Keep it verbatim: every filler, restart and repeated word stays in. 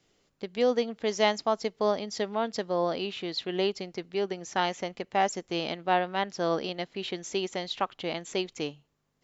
The building presents multiple insurmountable issues relating to building size and capacity, environmental inefficiencies, and structure and safety.